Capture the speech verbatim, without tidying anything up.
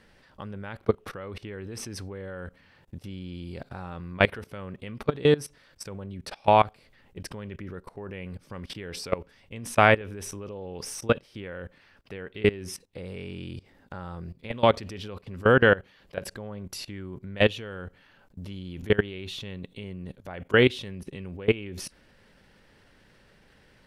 On the MacBook Pro here, this is where the um, microphone input is. So when you talk, it's going to be recording from here. So inside of this little slit here, there is a um, analog to digital converter that's going to measure the variation in vibrations in waves